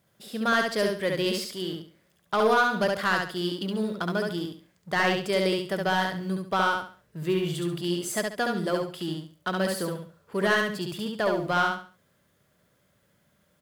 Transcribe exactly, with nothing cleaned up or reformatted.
ꯍꯤꯃꯥꯆꯜ ꯄ꯭ꯔꯗꯦꯁꯀꯤ ꯑꯋꯥꯡꯕ ꯊꯥꯛꯀꯤ ꯏꯃꯨꯡ ꯑꯃꯒꯤ ꯗꯥꯢꯇ꯭ꯌ ꯂꯩꯇꯕ ꯅꯨꯄꯥ ꯕꯤꯔꯖꯨꯒꯤ ꯁꯛꯇꯝ ꯂꯧꯈꯤ ꯑꯃꯁꯨꯡ ꯍꯨꯔꯥꯟ ꯆꯤꯊꯤ ꯇꯧꯕ